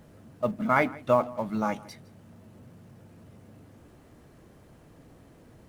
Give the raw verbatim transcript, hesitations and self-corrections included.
A bright dot of light.